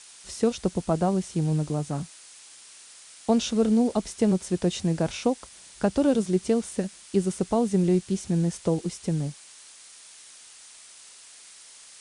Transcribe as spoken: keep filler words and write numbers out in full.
все, что попадалось ему на глаза. Он швырнул об стену цветочный горшок, который разлетелся и засыпал землей письменный стол у стены.